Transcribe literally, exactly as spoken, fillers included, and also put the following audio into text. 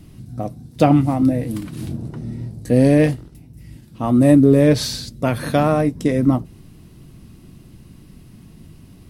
Dat tam haneen. Ke haneen les tachai ke na